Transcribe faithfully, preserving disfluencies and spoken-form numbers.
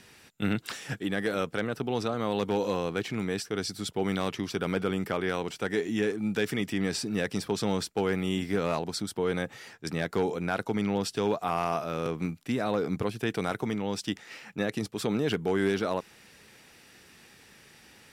Mm-hmm. Inak pre mňa to bolo zaujímavé, lebo väčšinu miest, ktoré si tu spomínal, či už teda Medellín, Cali, alebo čo tak, je definitívne nejakým spôsobom spojených, alebo sú spojené s nejakou narkominulosťou a ty ale proti tejto narkominulosti nejakým spôsobom nie, že bojuješ, ale